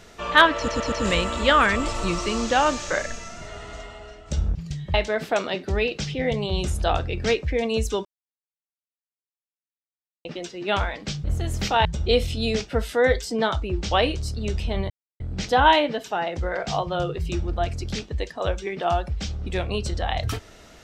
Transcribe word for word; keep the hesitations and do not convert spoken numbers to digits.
How to, to, to make yarn using dog fur. Fiber from a Great Pyrenees dog. A Great Pyrenees will make into yarn. This is fiber. If you prefer it to not be white, you can dye the fiber, although if you would like to keep it the color of your dog, you don't need to dye it.